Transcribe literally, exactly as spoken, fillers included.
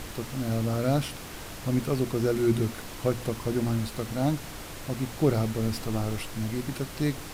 elvárást, amit azok az elődök hagytak, hagyományoztak ránk, akik korábban ezt a várost megépítették,